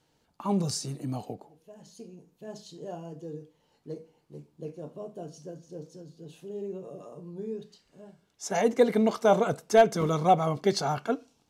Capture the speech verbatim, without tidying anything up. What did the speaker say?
anders zien in Marokko? Vestiging, vestiging, ja, de, de, de, de kapot, dat, dat, dat, dat, dat is volledig ommuurd. سعيد قال لك النقطة الثالثة ولا الرابعة ما بقيتش عاقل